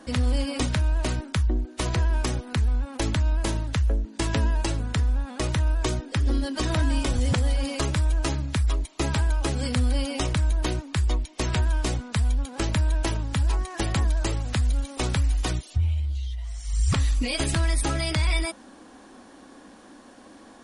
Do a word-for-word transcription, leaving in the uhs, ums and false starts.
मेरे सोने सोने